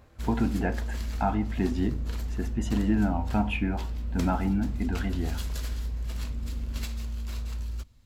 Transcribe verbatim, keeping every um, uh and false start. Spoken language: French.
Autodidacte, Harry Plézier s'est spécialisé dans la peinture de marine et de rivière.